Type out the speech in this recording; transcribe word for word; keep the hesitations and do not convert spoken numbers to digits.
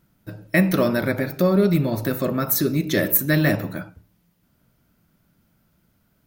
Entrò nel repertorio di molte formazioni jazz dell'epoca.